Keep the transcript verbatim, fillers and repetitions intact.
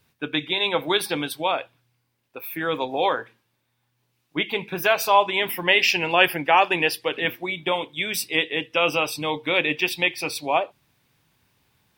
The beginning of wisdom is what? The fear of the Lord. We can possess all the information in life and godliness, but if we don't use it, it does us no good. It just makes us what?